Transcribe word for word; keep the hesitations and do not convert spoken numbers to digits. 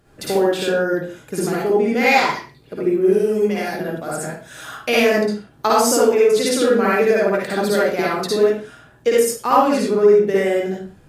tortured, because Michael will be mad. He'll be really mad and unpleasant. And also, it was just a reminder that when it comes right down to it, it's always really been